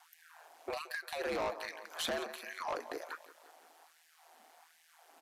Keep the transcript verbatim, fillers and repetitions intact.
minkä kirjoitin, sen kirjoitin.